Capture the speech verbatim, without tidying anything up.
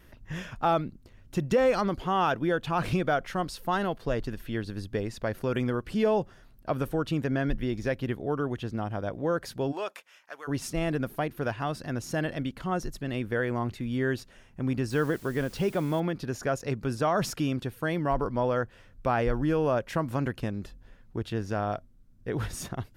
Um, today on the pod, we are talking about Trump's final play to the fears of his base by floating the repeal of the fourteenth Amendment via executive order, which is not how that works. We'll look at where we stand in the fight for the House and the Senate. And because it's been a very long two years and we deserve it, we're going to take a moment to discuss a bizarre scheme to frame Robert Mueller by a real uh, Trump wunderkind, which is uh, it was uh,